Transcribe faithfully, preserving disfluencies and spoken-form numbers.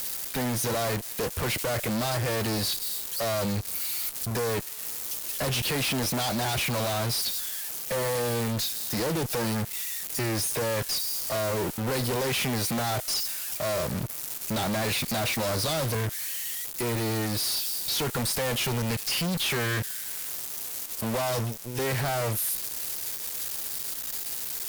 things that I that push back in my head is um, that education is not nationalized, and the other thing is that uh, regulation is not um, not nationalized either. It is circumstantial, and the teacher, while they have